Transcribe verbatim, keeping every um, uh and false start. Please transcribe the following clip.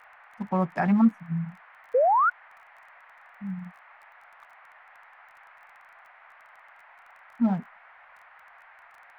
ところってありますよね。うん。はい。